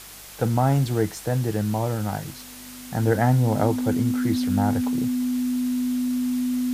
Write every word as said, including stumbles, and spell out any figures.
The mines were extended and modernized, and their annual output increased dramatically.